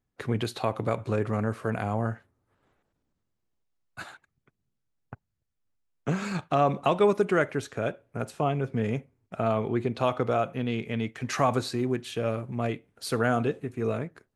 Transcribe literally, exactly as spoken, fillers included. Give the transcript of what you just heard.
Can we just talk about Blade Runner for an hour? Um, I'll go with the director's cut. That's fine with me. Uh, we can talk about any any controversy which uh, might surround it if you like.